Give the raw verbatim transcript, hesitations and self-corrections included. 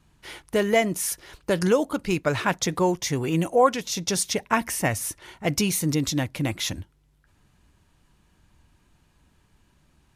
The lengths that local people had to go to in order to just to access a decent internet connection.